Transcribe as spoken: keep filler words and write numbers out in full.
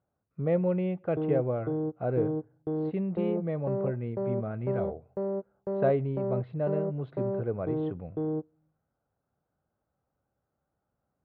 मेम'नी काठियावाड़ आरो सिन्धी मेमनफोरनि बिमानि राव, जायनि बांसिनानो मुस्लिम धोरोमारि सुबुं।